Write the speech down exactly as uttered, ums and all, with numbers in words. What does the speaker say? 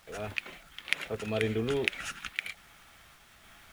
Nah, kemarin dulu